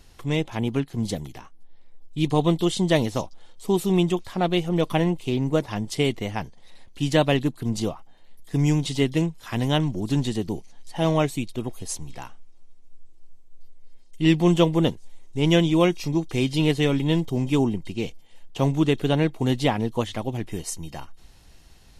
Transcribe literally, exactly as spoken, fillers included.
금의 반입을 금지합니다. 이 법은 또 신장에서 소수민족 탄압에 협력하는 개인과 단체에 대한 비자 발급 금지와 금융제재 등 가능한 모든 제재도 사용할 수 있도록 했습니다. 일본 정부는 내년 이월 중국 베이징에서 열리는 동계올림픽에 정부 대표단을 보내지 않을 것이라고 발표했습니다.